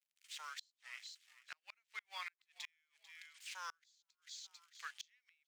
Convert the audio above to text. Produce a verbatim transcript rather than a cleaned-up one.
first base. Now, what if we wanted to do first for Jimmy